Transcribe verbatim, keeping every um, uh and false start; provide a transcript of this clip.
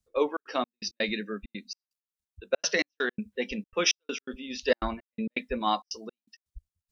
overcome these negative reviews? The best answer is they can push those reviews down and make them obsolete.